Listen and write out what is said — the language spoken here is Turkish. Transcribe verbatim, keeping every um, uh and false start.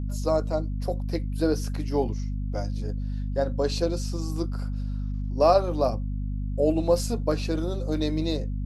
zaten çok tek düze ve sıkıcı olur bence. Yani başarısızlıklarla olması başarının önemini